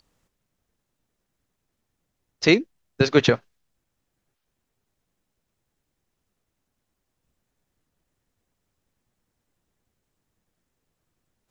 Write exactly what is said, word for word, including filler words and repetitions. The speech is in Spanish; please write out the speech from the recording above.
¿Sí? Te escucho.